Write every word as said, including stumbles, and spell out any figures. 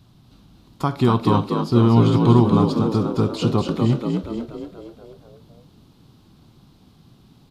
Takie oto sobie możecie porównać te, te, te trzy topki.